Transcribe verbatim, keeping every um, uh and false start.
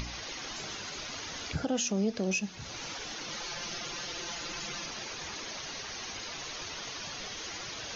Хорошо, я тоже.